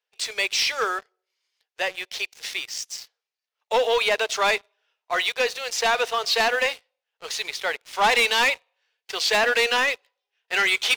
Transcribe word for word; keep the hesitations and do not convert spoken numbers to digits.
to make sure that you keep the feasts. Oh, oh yeah, that's right. Are you guys doing Sabbath on Saturday? Oh, excuse me, starting Friday night till Saturday night? And are you keeping